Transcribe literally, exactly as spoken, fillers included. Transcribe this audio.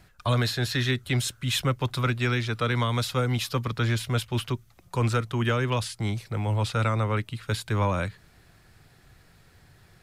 Ale myslím si, že tím spíš jsme potvrdili, že tady máme své místo, protože jsme spoustu koncertů udělali vlastních, nemohlo se hrát na velikých festivalech.